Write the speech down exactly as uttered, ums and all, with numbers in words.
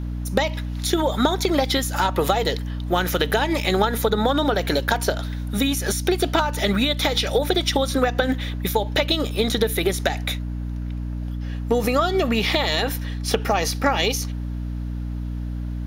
Back, two mounting latches are provided, one for the gun and one for the monomolecular cutter. These split apart and reattach over the chosen weapon before pegging into the figure's back. Moving on, we have, surprise surprise,